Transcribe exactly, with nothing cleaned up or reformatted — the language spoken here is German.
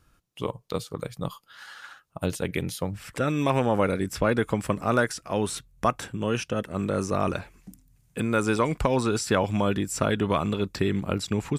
So, das vielleicht noch als Ergänzung. Dann machen wir mal weiter. Die zweite kommt von Alex aus Bad Neustadt an der Saale. In der Saisonpause ist ja auch mal die Zeit, über andere Themen als nur Fußball